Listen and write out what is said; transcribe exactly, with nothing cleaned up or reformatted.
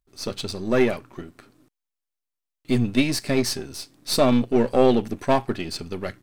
such as a layout group. In these cases, some or all of the properties of the rectangle